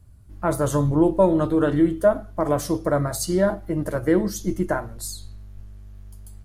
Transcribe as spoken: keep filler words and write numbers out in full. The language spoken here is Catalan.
Es desenvolupa una dura lluita per la supremacia entre déus i titans.